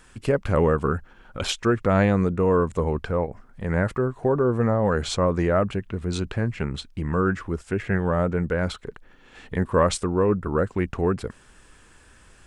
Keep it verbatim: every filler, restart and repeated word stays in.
He kept, however, a strict eye on the door of the hotel, and after a quarter of an hour saw the object of his attentions emerge with fishing rod and basket, and cross the road directly towards him.